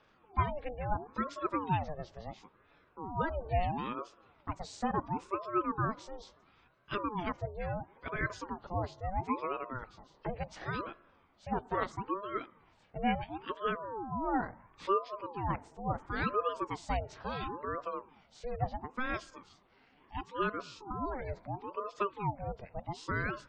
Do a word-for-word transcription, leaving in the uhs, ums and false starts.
All you can do are a bunch of different ways with this position. One you do is like to set up refrigerator boxes, and then you have to do an obstacle course through refrigerator boxes. And you can time it, see how fast they can do it. And then if you have more things, you can do like four or five of these at the same time, to see who does it the fastest. If you have a smaller youth group, you can just take your group with the size